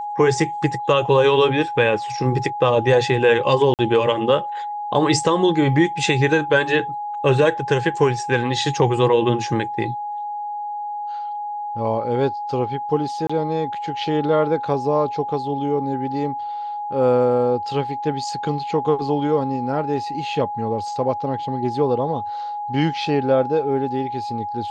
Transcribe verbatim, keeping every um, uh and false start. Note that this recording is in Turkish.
Polislik bir tık daha kolay olabilir veya suçun bir tık daha diğer şeylere az olduğu bir oranda. Ama İstanbul gibi büyük bir şehirde bence özellikle trafik polislerinin işi çok zor olduğunu düşünmekteyim. Ya evet, trafik polisleri hani küçük şehirlerde kaza çok az oluyor, ne bileyim, eee, trafikte bir sıkıntı çok az oluyor, hani neredeyse iş yapmıyorlar, sabahtan akşama geziyorlar ama büyük şehirlerde öyle değil kesinlikle.